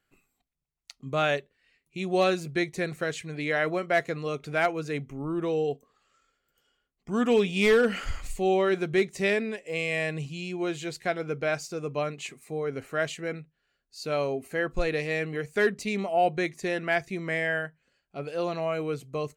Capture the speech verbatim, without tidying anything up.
But he was Big Ten Freshman of the Year. I went back and looked. That was a brutal, brutal year for the Big Ten, and he was just kind of the best of the bunch for the freshmen. So fair play to him. Your third team All Big Ten, Matthew Mayer of Illinois, was both